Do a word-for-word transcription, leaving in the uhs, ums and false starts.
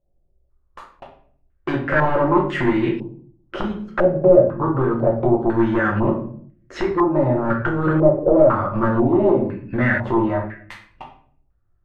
I kare me cwer kic adek gubedo ka tuk i wi yamo ci guneno ature makwar maleng me acwiya.